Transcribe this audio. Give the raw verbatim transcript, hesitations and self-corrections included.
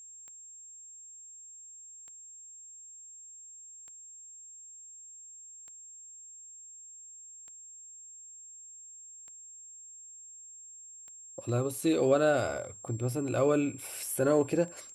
والله بصي، هو انا كنت مثلا الاول في الثانوي كده